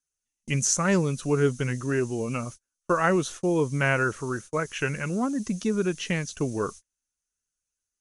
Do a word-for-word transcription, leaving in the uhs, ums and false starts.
In silence would have been agreeable enough, for I was full of matter for reflection, and wanted to give it a chance to work.